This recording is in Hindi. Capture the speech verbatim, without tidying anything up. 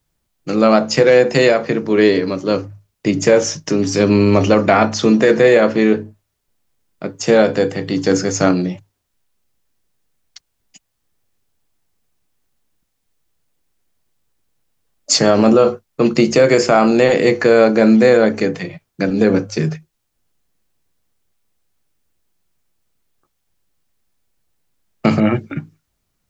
मतलब अच्छे रहे थे या फिर बुरे, मतलब टीचर्स तुमसे मतलब डांट सुनते थे या फिर अच्छे रहते थे टीचर्स के सामने? अच्छा, मतलब तुम टीचर के सामने एक गंदे लड़के थे, गंदे बच्चे थे।